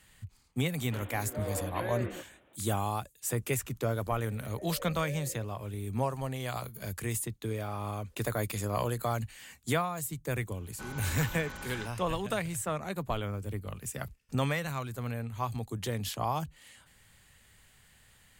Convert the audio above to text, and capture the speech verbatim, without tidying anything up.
mielenkiintoinen cast, mikä siellä on. Ja se keskittyy aika paljon uskontoihin. Siellä oli mormonia, kristittyjä, ketä kaikki siellä olikaan. Ja sitten rikollisiin. Kyllä. Tuolla Utahissa on aika paljon noita rikollisia. No meillähän oli tämmöinen hahmo kuin Jen Shah.